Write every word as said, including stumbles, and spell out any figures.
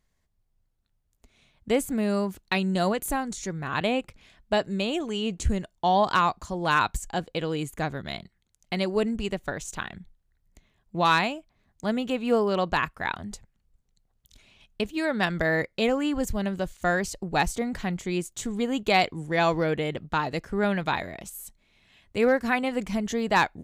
This move, I know it sounds dramatic, but may lead to an all-out collapse of Italy's government, and it wouldn't be the first time. Why? Let me give you a little background. If you remember, Italy was one of the first Western countries to really get railroaded by the coronavirus. They were kind of the country that